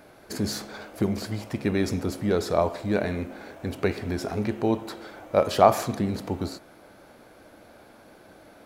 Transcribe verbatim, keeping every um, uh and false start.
Es ist für uns wichtig gewesen, dass wir also auch hier ein entsprechendes Angebot schaffen. Die Innsbrucker